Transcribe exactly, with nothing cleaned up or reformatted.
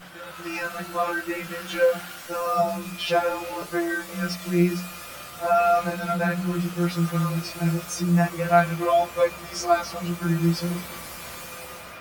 The modern day ninja, um, Shadow Warfare, yes please. Um, and then I'm back towards the first one, I haven't seen that yet either, but all like these last ones are pretty recent.